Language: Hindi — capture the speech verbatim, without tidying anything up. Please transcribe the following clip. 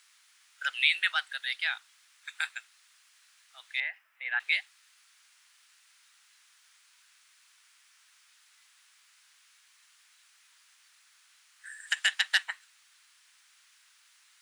मतलब नींद में बात कर रहे हैं क्या? ओके, फिर आगे।